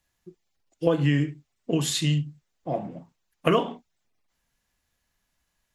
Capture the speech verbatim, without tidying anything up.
croyez aussi en moi. Alors,